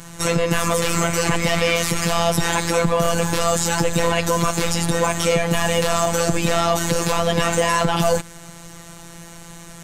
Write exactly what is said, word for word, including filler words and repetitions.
An anomaly, my mind never answer calls. I curve on the go, shot looking like all my bitches. Do I care? Not at all. We all wildin' out the alley, hope